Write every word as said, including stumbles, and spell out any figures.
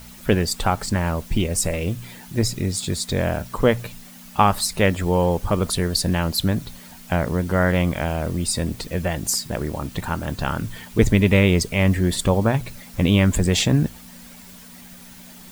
for this Talks Now P S A. This is just a quick off-schedule public service announcement uh, regarding uh, recent events that we wanted to comment on. With me today is Andrew Stolbeck, an E M physician